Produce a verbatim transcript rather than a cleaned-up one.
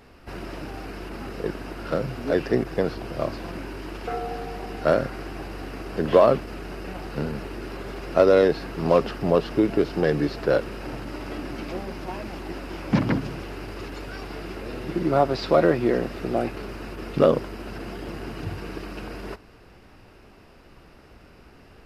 Huh? I think it's huh? It gone? Hmm. Otherwise, mos- mosquitoes may disturb. You have a sweater here if you like. No.